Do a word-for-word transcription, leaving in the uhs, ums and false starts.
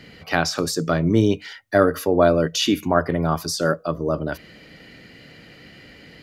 Cast hosted by me, Eric Fulweiler, Chief Marketing Officer of eleven F.